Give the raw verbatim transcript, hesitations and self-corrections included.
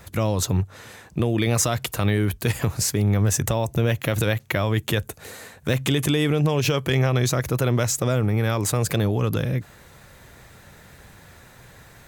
bra. Och som Norling har sagt, han är ute och svingar med citat nu vecka efter vecka, och vilket väcker lite liv runt Norrköping. Han har ju sagt att det är den bästa värvningen i allsvenskan i år, och det är